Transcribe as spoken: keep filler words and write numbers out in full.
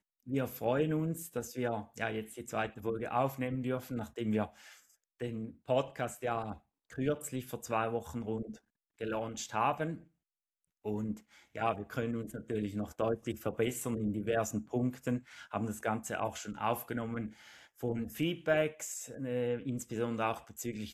Wir freuen uns, dass wir ja jetzt die zweite Folge aufnehmen dürfen, nachdem wir den Podcast ja kürzlich vor zwei Wochen rund gelauncht haben. Und ja, wir können uns natürlich noch deutlich verbessern in diversen Punkten, haben das Ganze auch schon aufgenommen von Feedbacks, äh, insbesondere auch bezüglich